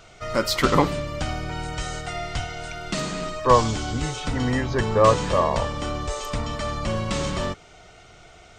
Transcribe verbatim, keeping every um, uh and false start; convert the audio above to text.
That's true. From Z G music dot com.